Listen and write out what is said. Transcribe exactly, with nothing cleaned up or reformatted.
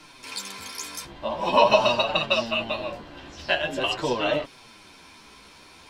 Oh. That's, That's awesome. Cool, right?